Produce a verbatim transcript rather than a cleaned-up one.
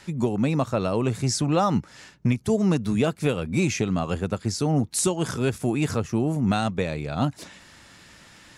גורמי מחלה ולחיסולם. ניטור מדויק ורגיש של מערכת החיסון הוא צורך רפואי חשוב. מה הבעיה?